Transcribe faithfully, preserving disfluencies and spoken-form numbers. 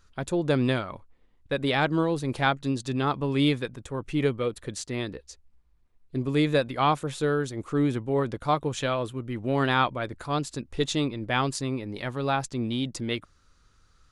I told them no, that the admirals and captains did not believe that the torpedo boats could stand it, and believed that the officers and crews aboard the cockleshells would be worn out by the constant pitching and bouncing and the everlasting need to make